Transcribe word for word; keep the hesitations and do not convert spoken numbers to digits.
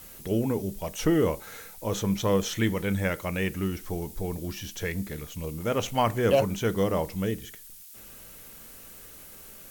droneoperatør, og som så slipper den her granat løs på, på en russisk tank eller sådan noget. Men hvad er der smart ved at ja. få den til at gøre det automatisk?